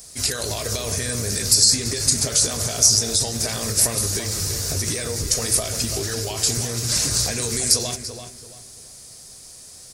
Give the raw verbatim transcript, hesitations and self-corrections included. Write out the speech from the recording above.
We care a lot about him, and to see him get two touchdown passes in his hometown in front of a big, I think he had over twenty-five people here watching him. I know it means a lot.